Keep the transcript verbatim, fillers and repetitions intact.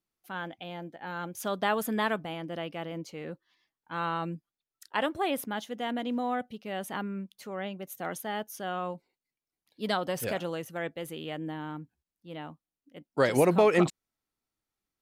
fun. And um, so that was another band that I got into. Um, I don't play as much with them anymore because I'm touring with Starset. So, you know, their schedule yeah. is very busy and, um, you know. It right. What about in